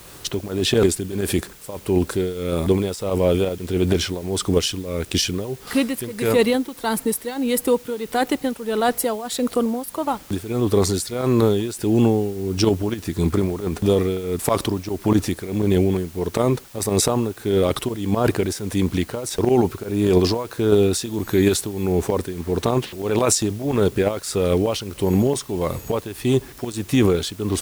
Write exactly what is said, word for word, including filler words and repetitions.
Și tocmai de aceea este benefic faptul că domnia sa va avea întrevederi și la Moscova și la Chișinău. Credeți că diferendul transnistrian este o prioritate pentru relația Washington-Moscova? Diferendul transnistrian este unul geopolitic, în primul rând, dar factorul geopolitic rămâne unul important. Asta înseamnă că actorii mari care sunt implicați, rolul pe care ei îl joacă, sigur că este unul foarte important. O relație bună pe axa Washington-Moscova poate fi pozitivă și pentru